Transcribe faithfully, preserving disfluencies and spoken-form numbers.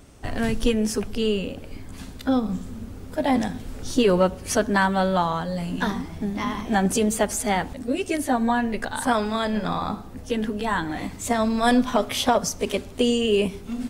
เลยกินสุกี้เออก็ได้นะหิวแบบสดน้ำร้อนๆอะไรอย่างเงี้ยได้น้ำจิ้มแซ่บๆวิกินแซลมอนดีกว่าแซลมอนเนาะกินทุกอย่างเลยแซลมอนพอกช็อปสปาเกตตี้